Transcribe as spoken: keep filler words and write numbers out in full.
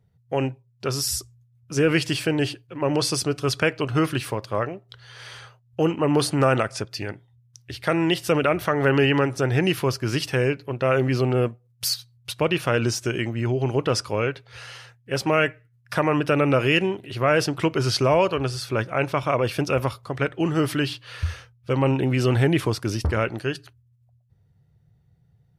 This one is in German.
Und das ist sehr wichtig, finde ich. Man muss das mit Respekt und höflich vortragen. Und man muss ein Nein akzeptieren. Ich kann nichts damit anfangen, wenn mir jemand sein Handy vors Gesicht hält und da irgendwie so eine Spotify-Liste irgendwie hoch und runter scrollt. Erstmal kann man miteinander reden. Ich weiß, im Club ist es laut und es ist vielleicht einfacher, aber ich finde es einfach komplett unhöflich, wenn man irgendwie so ein Handy vors Gesicht gehalten kriegt.